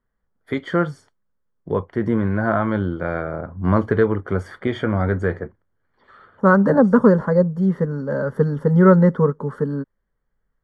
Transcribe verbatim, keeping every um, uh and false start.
فيتشرز، وابتدي منها اعمل مالتي ليبل كلاسيفيكيشن وحاجات زي كده. فعندنا بناخد الحاجات دي في ال في ال في النيورال نتورك وفي